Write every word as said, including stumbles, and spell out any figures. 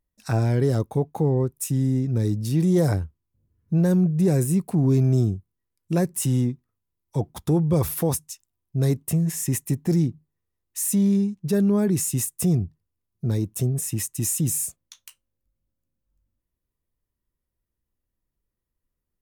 ààrẹ àkọ́kọ́ ti nàìjíríà nnamdi azikiwe ní láti october first nineteen sixty three sí january sixteen nineteen sixty six.